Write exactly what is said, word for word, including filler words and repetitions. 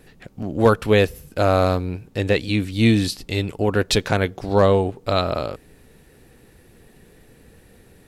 worked with um, and that you've used in order to kind of grow uh,